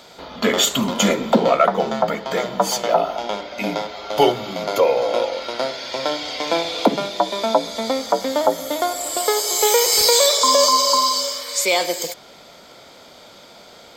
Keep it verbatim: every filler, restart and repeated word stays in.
destruyendo a la competencia y punto. Se ha detectado.